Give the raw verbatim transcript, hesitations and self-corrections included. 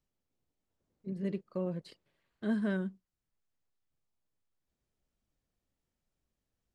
Misericórdia. Aham.